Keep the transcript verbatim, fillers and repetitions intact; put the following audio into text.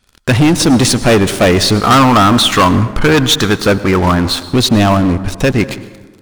The handsome, dissipated face of Arnold Armstrong, purged of its ugly lines, was now only pathetic.